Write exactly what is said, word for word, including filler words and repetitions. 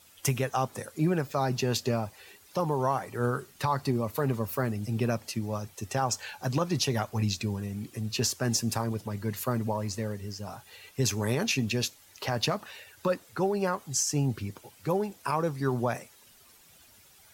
to get up there, even if I just uh, thumb a ride or talk to a friend of a friend and, and get up to uh, to Taos. I'd love to check out what he's doing and, and just spend some time with my good friend while he's there at his uh, his ranch and just catch up. But going out and seeing people, going out of your way